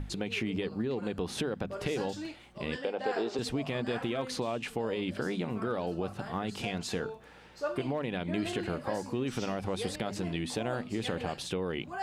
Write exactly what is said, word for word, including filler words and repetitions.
to make sure you get real maple syrup at the table. A benefit is this weekend at the Elks Lodge for a very young girl with eye cancer. Good morning, I'm News Director Carl Cooley for the Northwest Wisconsin News Center. Here's our top story.